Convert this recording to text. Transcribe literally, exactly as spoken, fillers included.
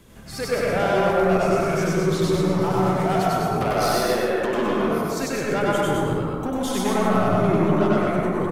Secretário da Assistência Castro, Secretário como o senhor